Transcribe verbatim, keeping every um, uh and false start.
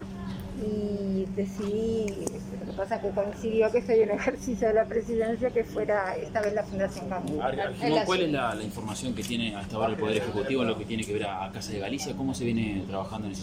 y decidí, lo que pasa es que coincidió que estoy en ejercicio de la presidencia, que fuera esta vez la Fundación Cambur. ¿Cuál es la, la información que tiene hasta ahora el Poder Ejecutivo en lo que tiene que ver a Casa de Galicia? ¿Cómo se viene trabajando en ese